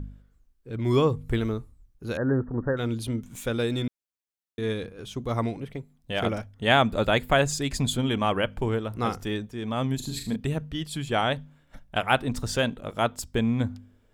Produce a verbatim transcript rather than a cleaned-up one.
øh, mudret på en eller anden måde. Altså alle instrumentalerne ligesom falder ind i en øh, super harmonisk, ikke? Ja, ja, og der er ikke faktisk ikke sådan synderligt meget rap på heller. Altså, det, det er meget mystisk, men det her beat, synes jeg, er ret interessant og ret spændende.